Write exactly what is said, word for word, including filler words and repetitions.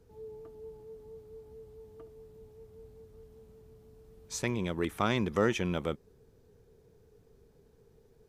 Singing a refined version of a